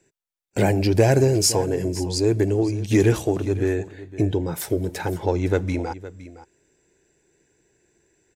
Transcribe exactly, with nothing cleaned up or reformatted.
رنج و درد انسان امروزه به نوعی گره خورده به این دو مفهوم تنهایی و بی‌معنی.